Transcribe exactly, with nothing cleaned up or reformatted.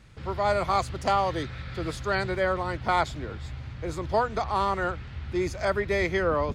provided hospitality to the stranded airline passengers. It is important to honor these everyday heroes.